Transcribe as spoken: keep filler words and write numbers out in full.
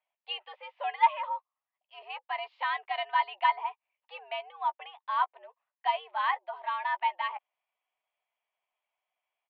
ਕੀ ਤੁਸੀਂ ਸੁਣ ਰਹੇ ਹੋ? ਇਹ ਪਰੇਸ਼ਾਨ ਕਰਨ ਵਾਲੀ ਗੱਲ ਹੈ ਕਿ ਮੈਨੂੰ ਆਪਣੇ ਆਪ ਨੂੰ ਕਈ ਵਾਰ ਦੁਹਰਾਉਣਾ ਪੈਂਦਾ ਹੈ।